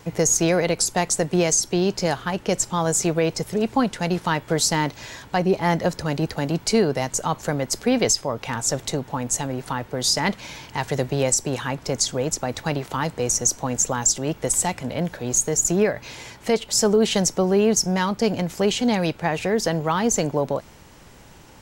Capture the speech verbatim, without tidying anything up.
This year, it expects the B S P to hike its policy rate to three point two five percent by the end of twenty twenty-two. That's up from its previous forecast of two point seven five percent after the B S P hiked its rates by twenty-five basis points last week, the second increase this year. Fitch Solutions believes mounting inflationary pressures and rising global